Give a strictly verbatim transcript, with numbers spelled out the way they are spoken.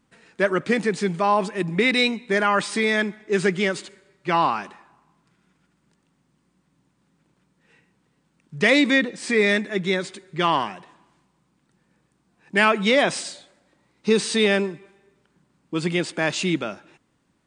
that repentance involves admitting that our sin is against God. David sinned against God. Now, yes, his sin was against Bathsheba.